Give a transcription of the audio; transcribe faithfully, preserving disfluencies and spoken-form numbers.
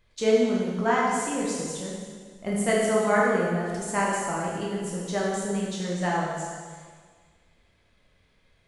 genuinely glad to see her sister, and said so heartily enough to satisfy even so jealous a nature as ours.